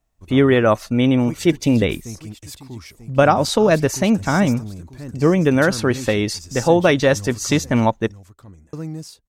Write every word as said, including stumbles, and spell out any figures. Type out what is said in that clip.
period of minimum fifteen days. But also at the same time, during the nursery phase, the whole digestive system of the